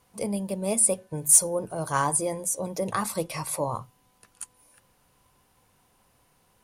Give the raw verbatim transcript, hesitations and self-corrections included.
In den gemäßigten Zonen Eurasiens und in Afrika vor.